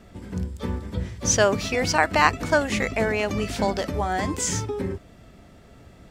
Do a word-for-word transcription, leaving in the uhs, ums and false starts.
So here's our back closure area. We fold it once,